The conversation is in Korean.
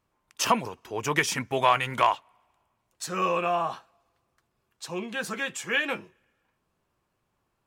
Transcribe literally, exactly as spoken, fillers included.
참으로 도적의 심보가 아닌가? 전하, 정계석의 죄는